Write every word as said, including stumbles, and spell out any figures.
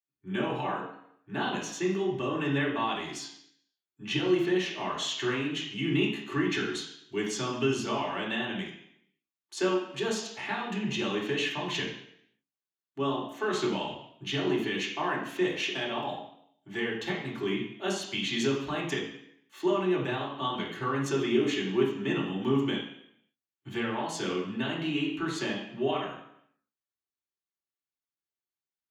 No heart, not a single bone in their bodies. Jellyfish are strange, unique creatures with some bizarre anatomy. So, just how do jellyfish function? Well, first of all, jellyfish aren't fish at all. They're technically a species of plankton, floating about on the currents of the ocean with minimal movement. They're also ninety-eight percent water.